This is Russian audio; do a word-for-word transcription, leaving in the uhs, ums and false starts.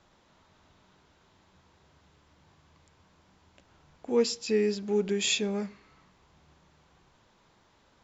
костя из будущего